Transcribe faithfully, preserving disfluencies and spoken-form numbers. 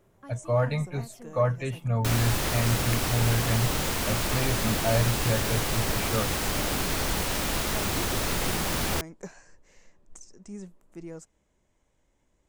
According to Scottish novelist Andrew Overton, a place in Irish letters is assured. Thank you for enjoying these videos.